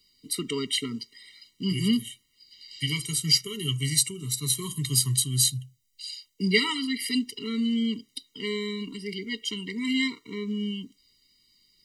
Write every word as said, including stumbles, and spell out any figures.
zu Deutschland. Mhm. Wie läuft das in Spanien? Wie siehst du das? Das wäre auch interessant zu wissen. Ja, also ich finde, ähm, äh, also ich lebe jetzt schon länger hier, ähm,